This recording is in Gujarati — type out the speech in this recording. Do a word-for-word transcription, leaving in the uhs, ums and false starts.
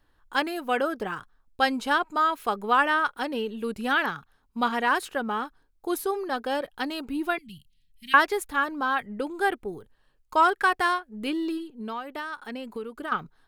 અને વડોદરા, પંજાબમાં ફગવાડા અને લુધિયાણા, મહારાષ્ટ્રમાં કુસુમનગર અને ભિવંડી, રાજસ્થાનમાં ડુંગરપુર, કોલકાતા, દિલ્હી, નોઇડા અને ગુરુગ્રામ